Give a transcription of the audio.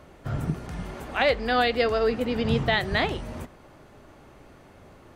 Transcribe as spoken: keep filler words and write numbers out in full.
I had no idea what we could even eat that night.